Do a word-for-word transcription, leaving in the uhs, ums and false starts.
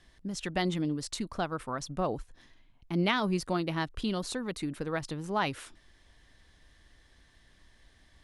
Mister Benjamin was too clever for us both, and now he's going to have penal servitude for the rest of his life.